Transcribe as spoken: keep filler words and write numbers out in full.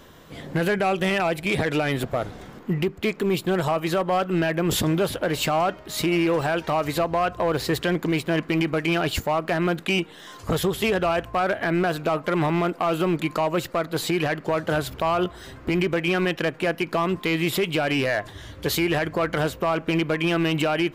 नज़र डालते हैं आज की हेडलाइंस पर। Deputy commissioner Hafizabad madam Sundas Arshad, CEO health Hafizabad और असिस्टेंट कमिश्नर पिंडी बटियां अशफाक अहमद की खसूसी हदायत पर एमएस डॉक्टर मोहम्मद आजम की कावश पर तहसील हेडक्वार्टर हस्पताल पिंडी बटियां में तरक्याती काम तेज़ी से जारी है। तहसील हेडक्वार्टर हस्पताल पिंडी बटियां में जारी